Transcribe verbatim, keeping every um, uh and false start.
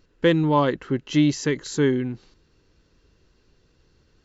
Ben White with g six soon.